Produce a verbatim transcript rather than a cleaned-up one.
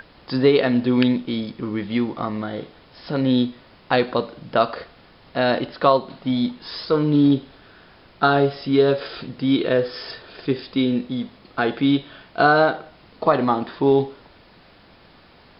Today I'm doing a review on my Sony iPod dock. Uh, it's called the Sony I C F D S fifteen E I P. Uh, quite a mouthful.